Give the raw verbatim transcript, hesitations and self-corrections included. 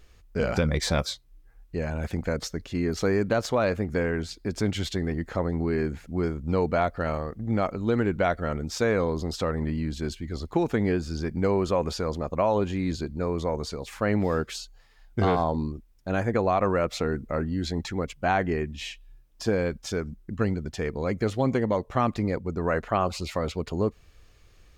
Yeah. If that makes sense. Yeah, and I think that's the key. It's like, that's why I think there's, it's interesting that you're coming with, with no background, not limited background in sales and starting to use this, because the cool thing is, is it knows all the sales methodologies, it knows all the sales frameworks. Mm-hmm. Um, and I think a lot of reps are, are using too much baggage to, to bring to the table. Like there's one thing about prompting it with the right prompts as far as what to look